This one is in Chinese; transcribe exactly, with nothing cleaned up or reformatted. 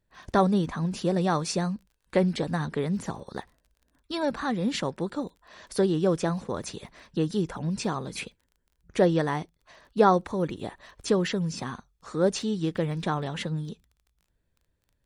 到内堂提了药箱，跟着那个人走了。因为怕人手不够，所以又将伙计也一同叫了去。这一来，药铺里就剩下何七一个人照料生意。